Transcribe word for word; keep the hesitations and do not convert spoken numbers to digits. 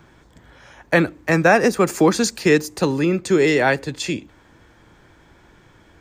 And, and that is what forces kids to lean to A I to cheat.